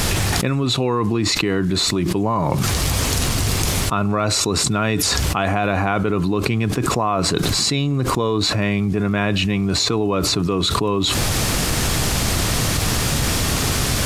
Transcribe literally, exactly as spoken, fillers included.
and was horribly scared to sleep alone. On restless nights, I had a habit of looking at the closet, seeing the clothes hanged and imagining the silhouettes of those clothes.